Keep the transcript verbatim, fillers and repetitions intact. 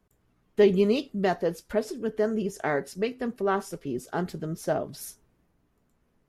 The unique methods present within these arts make them philosophies unto themselves.